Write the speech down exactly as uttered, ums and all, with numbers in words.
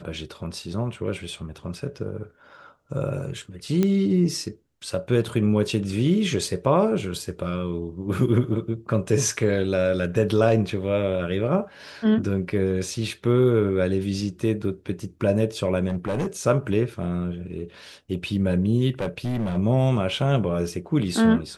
bah, j'ai trente-six ans, tu vois, je vais sur mes trente-sept. euh, euh, je me dis, c'est, ça peut être une moitié de vie, je sais pas, je sais pas où- quand est-ce que la, la deadline, tu vois, arrivera. Mm. Donc, euh, si je peux euh, aller visiter d'autres petites planètes sur la même planète, ça me plaît. Enfin, j'ai- et puis mamie, papy, maman, machin, bon, c'est cool, ils sont, Mm. ils sont